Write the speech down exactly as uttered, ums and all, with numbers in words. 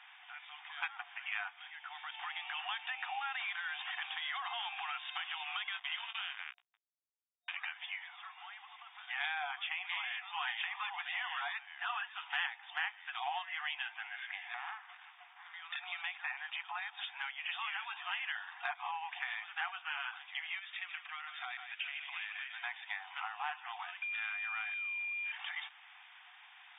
That's okay. Yeah. Mega Corporate's bringing galactic gladiators into your home for a special Mega View. Mega View? Yeah, Chainblade. Boy, Chainblade with you, right? No, this is Max. Max did all the arenas in this game. Huh? Didn't you make the energy blades? No, you just... Oh, that was later. That, oh, okay. That was the... You used him to prototype the Chainblade in the next game. In our last one. Yeah, you're right.